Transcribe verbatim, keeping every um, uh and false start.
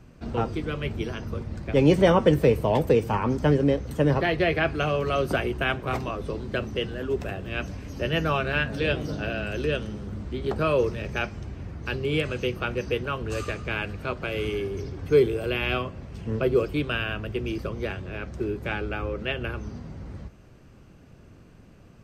ผมคิดว่าไม่กี่ล้านคนอย่างนี้แสดงว่าเป็นเฟสสองเฟสสามใช่ไหมใช่ไหมครับใช่ใช่ครับเราเราใส่ตามความเหมาะสมจำเป็นและรูปแบบนะครับแต่แน่นอนนะเรื่องเอ่อเรื่องดิจิทัลเนี่ยครับอันนี้มันเป็นความจำเป็นนอกเหนือจากการเข้าไปช่วยเหลือแล้วประโยชน์ที่มามันจะมีสองอย่างนะครับคือการเราแนะนำ